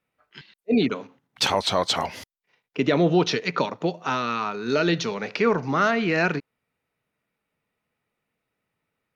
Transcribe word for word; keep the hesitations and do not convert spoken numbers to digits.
E Nino, Ciao, ciao, ciao. che diamo voce e corpo alla legione che ormai è arri